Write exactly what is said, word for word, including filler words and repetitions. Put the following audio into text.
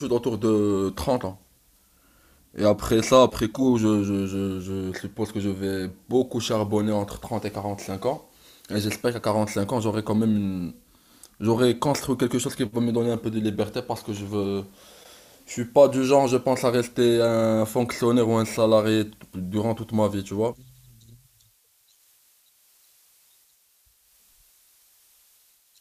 autour de trente ans. Et après ça, après coup, je, je, je, je suppose que je vais beaucoup charbonner entre trente et quarante-cinq ans. Et j'espère qu'à quarante-cinq ans, j'aurai quand même une... J'aurai construit quelque chose qui va me donner un peu de liberté parce que je veux... Je suis pas du genre, je pense, à rester un fonctionnaire ou un salarié t- durant toute ma vie, tu vois.